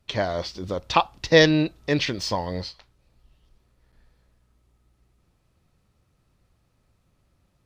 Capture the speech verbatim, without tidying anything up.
cast. It's a top ten entrance songs.